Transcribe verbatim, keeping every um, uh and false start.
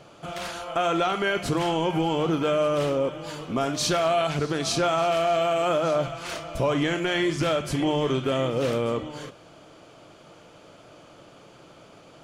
علمت رو بردم من شهر به شهر پای نیزت مردم